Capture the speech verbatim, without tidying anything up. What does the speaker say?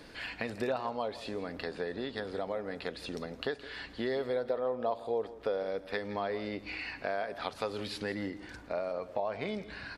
Հենց դրա համար սիրում ենք քեզ Էրիկ, հենց դրա համար մենք էլ սիրում ենք քեզ եւ վերադառնալու նախորդ թեմայի այդ հարցազրույցների պահին